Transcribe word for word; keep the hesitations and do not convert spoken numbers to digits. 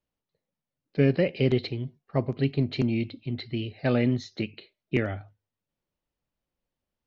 Further editing probably continued into the Hellenistic era.